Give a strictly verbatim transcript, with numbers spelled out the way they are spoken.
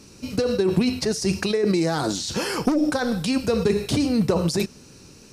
Give them the riches he claims he has. Who can give them the kingdoms he